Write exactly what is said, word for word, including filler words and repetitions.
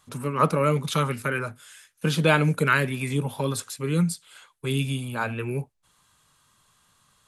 كنت في الفتره الاولى ما كنتش عارف الفرق ده. الفريش ده يعني ممكن عادي يجي زيرو خالص اكسبيرينس ويجي يعلموه.